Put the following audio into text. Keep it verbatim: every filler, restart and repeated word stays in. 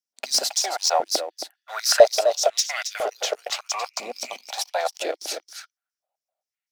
gives us two results, and we say select some different routines display objects.